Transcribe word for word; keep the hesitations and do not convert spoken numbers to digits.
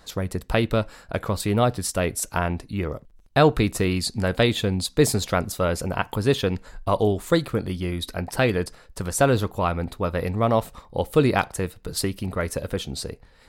rated paper across the United States and Europe. L P Ts, novations, business transfers and acquisition are all frequently used and tailored to the seller's requirement, whether in runoff or fully active but seeking greater efficiency.